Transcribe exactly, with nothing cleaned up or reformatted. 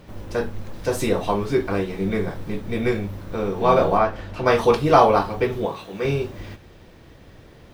จะจะเสียความรู้สึกอะไรอย่างนิดนึงอ่ะนิดนิดนึงเออว่าแบบว่าทำไมคนที่เรารักเราเป็นห่วงเขาไม่